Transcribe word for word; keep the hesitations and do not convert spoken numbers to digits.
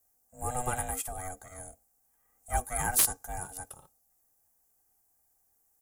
モノマネの人がよく言う、よくやるさっきから、なんか、